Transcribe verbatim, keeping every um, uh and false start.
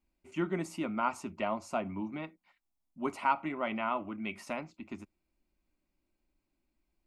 if you're going to see a massive downside movement, what's happening right now would make sense because